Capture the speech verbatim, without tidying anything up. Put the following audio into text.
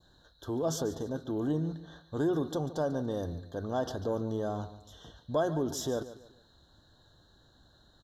thu a soi thena turin ril ru chong chai na nen kan ngai thadon nia Bible share